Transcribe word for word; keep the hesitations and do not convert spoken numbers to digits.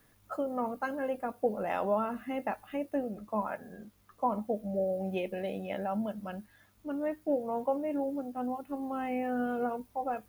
คือน้องตั้งนาฬิกาปลุกแล้วว่าให้แบบให้ตื่นก่อนก่อนหกโมงเย็นอะไรอย่างเงี้ยแล้วเหมือนมันมันไม่ปลุกเราก็ไม่รู้เหมือนกันว่าทำไมอะแล้วพอแบบ